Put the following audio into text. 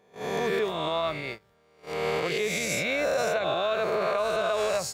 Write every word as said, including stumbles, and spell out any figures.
Ui, homem. Porque visitas agora por causa da oração.